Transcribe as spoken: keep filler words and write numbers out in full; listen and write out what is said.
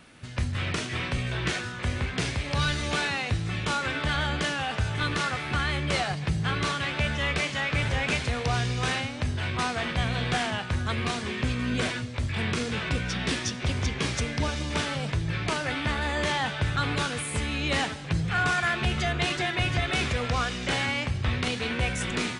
One day, maybe next week,